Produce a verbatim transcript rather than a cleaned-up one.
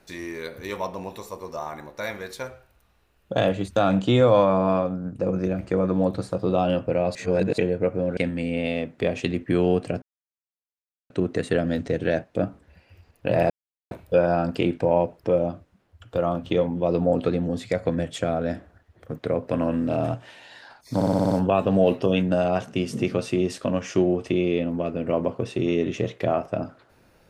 Sì, io vado molto stato d'animo. Te invece? Beh, ci sta anch'io, devo dire, anche io vado molto stato d'animo, però Social Ed è proprio un che mi piace di più tra tutti, è sicuramente il rap. Rap, eh, anche hip hop, però anch'io vado molto di musica commerciale. Purtroppo non, eh, non vado molto in artisti così sconosciuti, non vado in roba così ricercata.